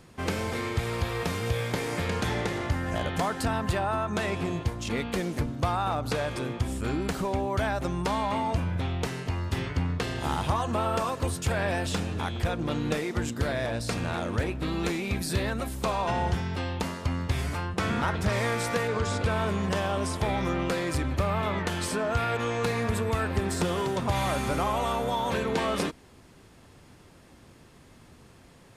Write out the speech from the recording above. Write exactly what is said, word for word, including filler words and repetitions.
Had a part-time job making chicken kebabs at the food court at the mall. I hauled my uncle's trash, I cut my neighbor's grass, and I raked the leaves in the fall. My parents, they were stunned how this former lazy bum suddenly was working so hard, but all I wanted was a